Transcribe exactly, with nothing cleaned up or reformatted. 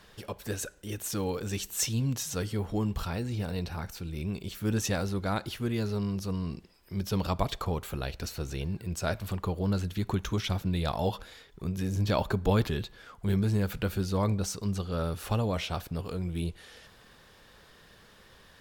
ob das jetzt so sich ziemt, solche hohen Preise hier an den Tag zu legen. Ich würde es ja sogar, ich würde ja so ein, so ein mit so einem Rabattcode vielleicht das versehen. In Zeiten von Corona sind wir Kulturschaffende ja auch und sie sind ja auch gebeutelt und wir müssen ja dafür sorgen, dass unsere Followerschaft noch irgendwie